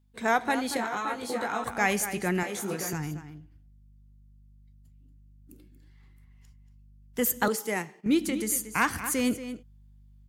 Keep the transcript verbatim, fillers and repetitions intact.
körperlicher Art oder auch geistiger Natur sein. Das aus der Mitte des achtzehnten